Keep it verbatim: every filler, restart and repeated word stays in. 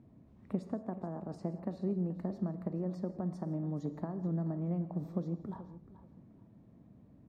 Aquesta etapa de recerques rítmiques marcaria el seu pensament musical d'una manera inconfusible.